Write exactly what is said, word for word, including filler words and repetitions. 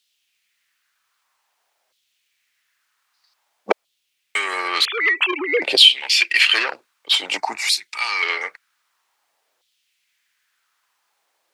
Heu, questionnement, c'est effrayant parce que du coup, tu sais pas, heu